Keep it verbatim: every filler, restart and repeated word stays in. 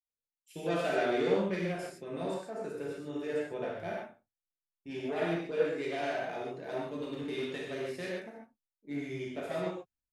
subas al avión, vengas, conozcas, estés unos días por acá, igual y puedes llegar a un, a un condominio que yo tengo ahí cerca y pasamos